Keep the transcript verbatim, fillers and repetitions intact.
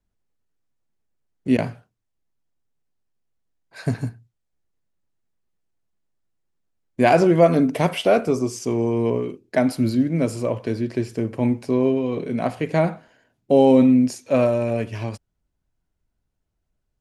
Ja. Ja, also wir waren in Kapstadt, das ist so ganz im Süden, das ist auch der südlichste Punkt so in Afrika. Und äh, ja,